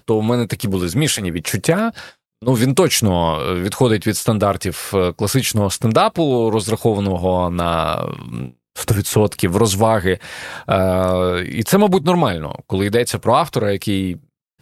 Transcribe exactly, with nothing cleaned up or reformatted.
то в мене такі були змішані відчуття. Ну, він точно відходить від стандартів класичного стендапу, розрахованого на сто відсотків розваги. І це, мабуть, нормально, коли йдеться про автора, який